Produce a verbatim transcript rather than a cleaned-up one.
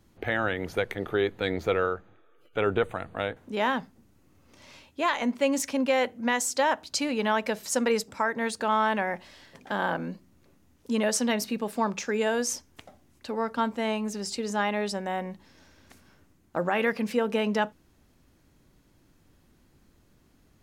pairings that can create things that are that are different, right? Yeah. Yeah, and things can get messed up too. You know, like if somebody's partner's gone or, um, you know, sometimes people form trios to work on things. It was two designers and then a writer can feel ganged up.